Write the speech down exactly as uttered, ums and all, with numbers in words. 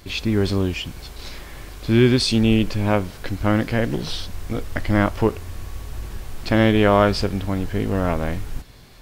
H D resolutions. To do this, you need to have component cables that can output ten eighty i, seven twenty p. Where are they?